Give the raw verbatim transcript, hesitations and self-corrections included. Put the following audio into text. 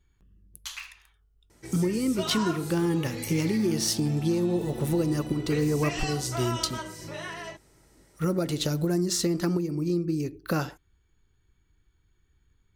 Muyimbi ki mu Uganda eyali yeesimbyewo okuvuganya ku ntebe y'obwa pulezidenti? Robert Kyagulanyi Ssentamu ye muyimbi yekka